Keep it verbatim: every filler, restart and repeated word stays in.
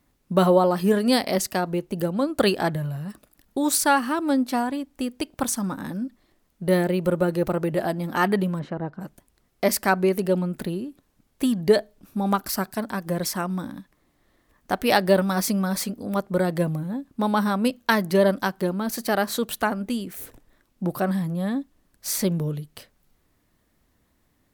bahwa lahirnya S K B tiga Menteri adalah usaha mencari titik persamaan dari berbagai perbedaan yang ada di masyarakat. S K B tiga Menteri tidak memaksakan agar sama, tapi agar masing-masing umat beragama memahami ajaran agama secara substantif, bukan hanya simbolik.